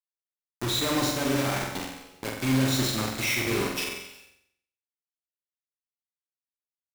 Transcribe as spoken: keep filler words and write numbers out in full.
Possiamo stare larghi, la pila si smaltisce veloce.